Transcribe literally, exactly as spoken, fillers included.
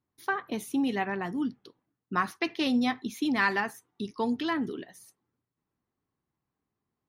La ninfa es similar al adulto, más pequeña y sin alas y con glándulas.